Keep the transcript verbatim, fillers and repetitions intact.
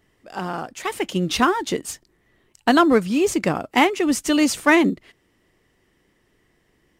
uh, trafficking charges a number of years ago. Andrew was still his friend.